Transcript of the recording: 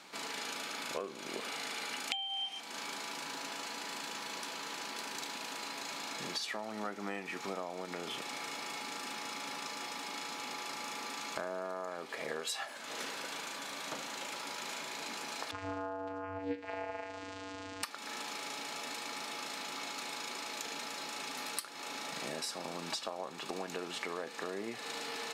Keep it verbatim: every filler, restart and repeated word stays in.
Whoa. It strongly recommends you put all windows. Uh, who cares? Yes, I'll install it into the Windows directory.